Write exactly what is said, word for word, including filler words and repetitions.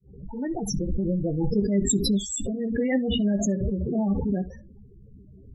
Rekomendacje, które tutaj przecież orientujemy się na certyfikat, no akurat